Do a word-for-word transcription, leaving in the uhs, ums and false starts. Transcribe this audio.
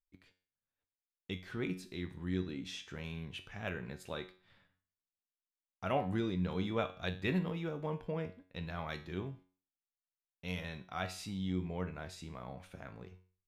it creates a really strange pattern. It's like, I don't really know you at, I didn't know you at one point, and now I do. And I see you more than I see my own family.